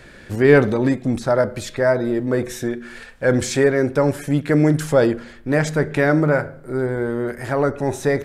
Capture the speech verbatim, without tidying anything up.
Verde ali começar a piscar e meio que se a mexer, então fica muito feio. Nesta câmara ela consegue